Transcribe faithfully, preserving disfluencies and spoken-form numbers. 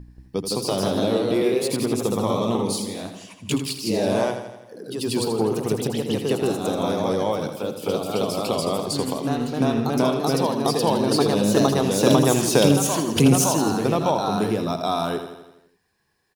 But sånt där heller, det skulle vi nästan behöva någon som är duktigare just, just på, på den tekniska biten än vad jag är för att, för att, för att förklara i så fall. Men, men, men, men antagligen, antagligen man kan säga, man kan säga, man kan säga principerna bakom det hela är